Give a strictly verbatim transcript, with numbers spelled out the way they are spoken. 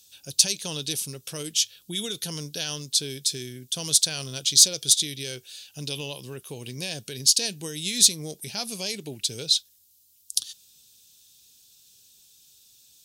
a take on a different approach. We would have come down to, to Thomastown and actually set up a studio and done a lot of the recording there. But instead, we're using what we have available to us.